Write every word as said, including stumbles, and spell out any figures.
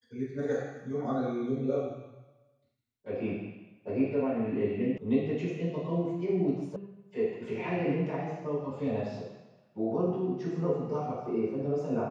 خليك ناجح اليوم عن اليوم اللي قبله. اكيد. اكيد طبعا ال- ال- ان انت تشوف انت قوي في ايه وتست... في في الحاجه اللي انت عايز تطور فيها نفسك، وبرضه تشوف نقطه ضعفك في ايه. فانت مثلا لو